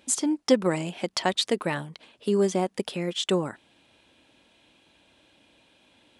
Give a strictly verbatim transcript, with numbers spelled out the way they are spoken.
instant Debray had touched the ground, he was at the carriage door.